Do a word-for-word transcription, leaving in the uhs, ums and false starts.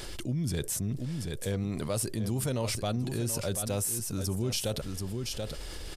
umsetzen, umsetzen. Ähm, was insofern ähm, auch was spannend insofern ist, auch als dass ist, als sowohl, das, Stadt, sowohl Stadt